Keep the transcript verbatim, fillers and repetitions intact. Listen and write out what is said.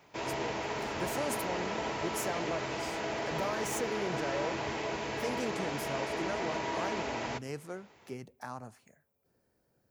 The first one would sound like this. A guy sitting in jail, thinking to himself, you know what, I will never get out of here.